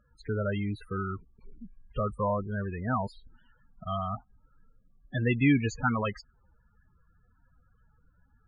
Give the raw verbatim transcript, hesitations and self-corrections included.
that I use for dart frogs and everything else. Uh, and they do just kind of like